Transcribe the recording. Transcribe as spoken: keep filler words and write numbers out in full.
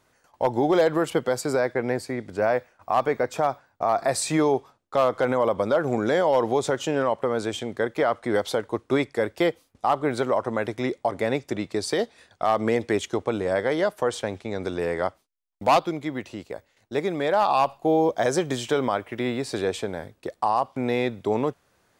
और Google AdWords पे पैसे ज़ाया करने से बजाय आप एक अच्छा एसईओ का करने वाला बंदा ढूंढ लें और वो सर्च इंजन ऑप्टिमाइजेशन करके आपकी वेबसाइट को ट्विक करके आपके रिजल्ट ऑटोमेटिकली ऑर्गेनिक तरीके से मेन पेज के ऊपर ले आएगा या फर्स्ट रैंकिंग अंदर ले आएगा। बात उनकी भी ठीक है, लेकिन मेरा आपको एज ए डिजिटल मार्केटर ये सजेशन है कि आपने दोनों